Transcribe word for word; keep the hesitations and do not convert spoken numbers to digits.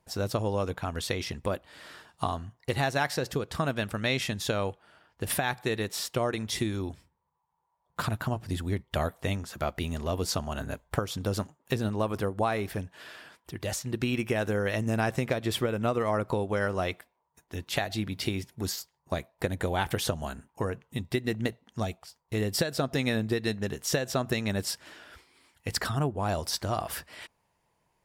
So that's a whole other conversation. But um, it has access to a ton of information. So the fact that it's starting to kind of come up with these weird dark things about being in love with someone, and that person doesn't isn't in love with their wife, and they're destined to be together. And then I think I just read another article where like the ChatGPT was like going to go after someone, or it, it didn't admit, like it had said something and it didn't admit it said something. And it's, it's kind of wild stuff.